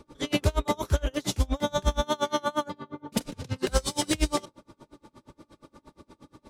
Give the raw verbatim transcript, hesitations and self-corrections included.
غیبم آخرش اومد. درونی ما